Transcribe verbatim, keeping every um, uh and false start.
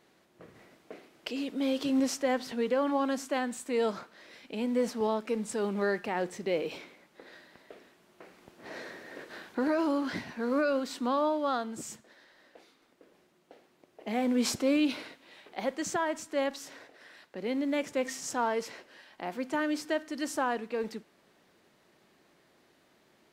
Keep making the steps. We don't want to stand still in this walk-in zone workout today. Row, row, small ones. And we stay at the side steps, but in the next exercise, every time we step to the side, we're going to